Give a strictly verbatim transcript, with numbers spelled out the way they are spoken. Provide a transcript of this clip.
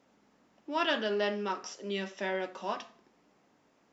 what are the landmarks near Farrer Court